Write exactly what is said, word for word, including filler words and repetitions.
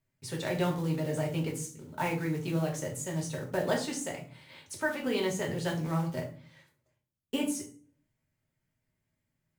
which I don't believe it is. I think it's, I agree with you, Alexa, it's sinister. But let's just say it's perfectly innocent. There's nothing wrong with it. It's